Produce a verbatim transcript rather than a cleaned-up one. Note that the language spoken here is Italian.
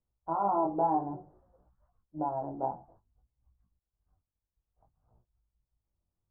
Ah, bene, bene, bene.